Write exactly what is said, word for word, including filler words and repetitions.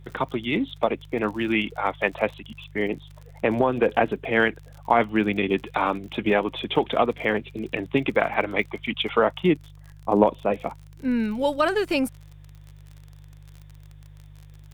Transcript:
a couple of years, but it's been a really uh, fantastic experience, and one that as a parent I've really needed um, to be able to talk to other parents and, and think about how to make the future for our kids a lot safer. Mm, well, one of the things